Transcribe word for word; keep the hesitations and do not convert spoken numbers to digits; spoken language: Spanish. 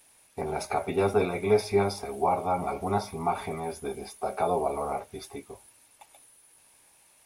En las capillas de la iglesia se guardan algunas imágenes de destacado valor artístico.